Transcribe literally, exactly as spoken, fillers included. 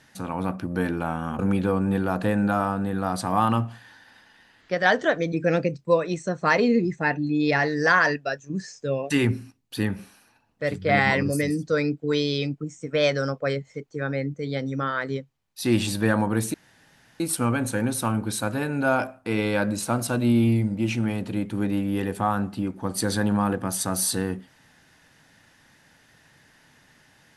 È stata la cosa più bella. Ho dormito nella tenda nella savana. Che tra l'altro mi dicono che tipo i safari devi farli all'alba, giusto? Sì, sì, ci Perché è svegliamo il lo stesso. momento in cui, in cui si vedono poi effettivamente gli animali. Sì, ci svegliamo prestissimo, pensa che noi stavamo in questa tenda e a distanza di dieci metri tu vedevi elefanti o qualsiasi animale passasse